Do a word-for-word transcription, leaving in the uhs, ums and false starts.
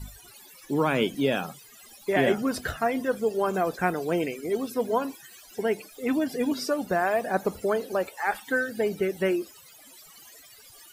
Right, yeah. yeah. Yeah, it was kind of the one that was kind of waning. It was the one, like, it was it was so bad at the point, like, after they did, they,